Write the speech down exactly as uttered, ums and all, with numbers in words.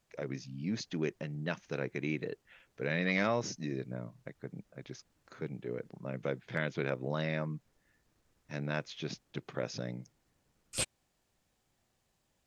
I was used to it enough that I could eat it. But anything else, yeah, no, I couldn't. I just couldn't do it. My, my parents would have lamb, and that's just depressing.